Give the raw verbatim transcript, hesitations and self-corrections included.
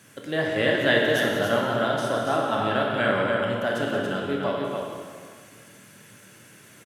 तांतल्या हेर जायत्या सरदारांवांगडा स्वता आमेराक मेळ्ळो आनी ताच्या लग्नाकय पावलो.